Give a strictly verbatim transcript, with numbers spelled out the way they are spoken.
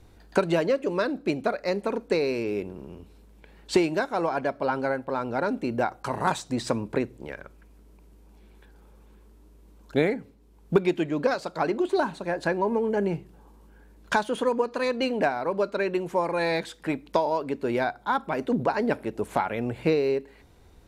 Kerjanya cuman pinter entertain. Sehingga kalau ada pelanggaran-pelanggaran tidak keras disempritnya. Oke, begitu juga sekaligus lah saya ngomong dah nih. Kasus robot trading dah, robot trading forex, kripto gitu ya. Apa itu banyak gitu, Fahrenheit.